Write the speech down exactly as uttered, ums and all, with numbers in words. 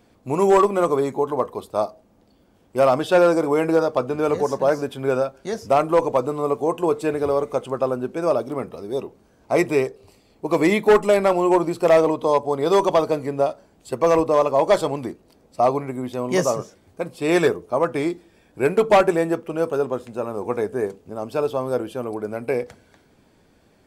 మునుగోడుకు నేను ఒక వెయ్యి కోట్లు పట్టుకొస్తా. ఇవాళ అమిత్ షా దగ్గరికి పోయింది కదా, పద్దెనిమిది వేల కోట్ల ప్రాజెక్ట్ తెచ్చింది కదా, దాంట్లో ఒక పద్దెనిమిది వందల కోట్లు వచ్చే ఎన్నికల వరకు ఖర్చు పెట్టాలని చెప్పేది వాళ్ళ అగ్రిమెంట్, అది వేరు. అయితే ఒక వెయ్యి కోట్లైనా మునుగోడు తీసుకురాగలుగుతావా పోనీ ఏదో ఒక పథకం కింద చెప్పగలుగుతా వాళ్ళకి అవకాశం ఉంది సాగునీటి విషయంలో, కానీ చేయలేరు. కాబట్టి రెండు పార్టీలు ఏం చెప్తున్నాయో ప్రజలు ప్రశ్నించాలనేది ఒకటైతే, నేను అంశాల స్వామి గారి విషయంలో కూడా ఏంటంటే